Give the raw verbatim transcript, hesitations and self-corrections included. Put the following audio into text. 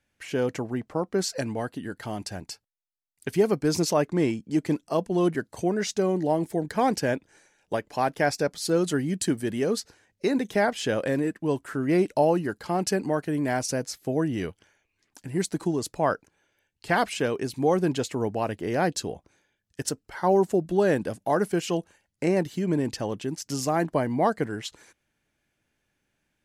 show to repurpose and market your content. If you have a business like me, you can upload your cornerstone long-form content, like podcast episodes or YouTube videos, into Capsho, and it will create all your content marketing assets for you. And here's the coolest part. Capsho is more than just a robotic A I tool. It's a powerful blend of artificial and human intelligence designed by marketers